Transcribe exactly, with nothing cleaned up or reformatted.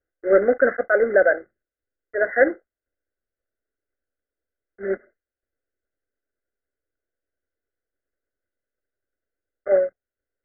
وممكن احط عليهم لبن كده. حلو. ماشي. اه